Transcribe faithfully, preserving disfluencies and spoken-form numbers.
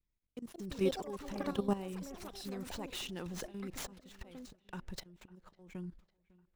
Instantly it all faded away, and the reflection of his own excited face looked up at him from the cauldron.